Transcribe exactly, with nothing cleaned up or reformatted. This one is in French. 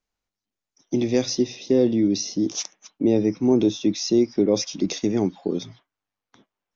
Il versifia lui aussi, mais avec moins de succès que lorsqu'il écrivait en prose.